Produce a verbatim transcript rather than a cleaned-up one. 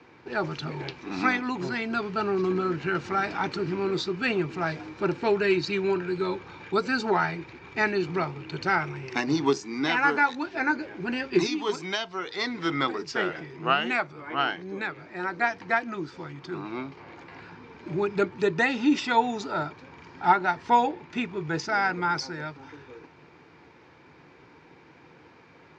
ever told. Mm-hmm. Frank Lucas ain't never been on a military flight. I took him on a civilian flight for the four days he wanted to go with his wife and his brother to Thailand. And he was never. And I got. And I got when he, he, he was never in the military, right? Never, right? Never. And I got got news for you too. Mm-hmm. When the the day he shows up, I got four people beside myself.